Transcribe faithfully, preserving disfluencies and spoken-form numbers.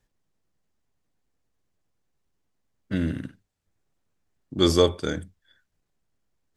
امم. بالظبط، أيوة.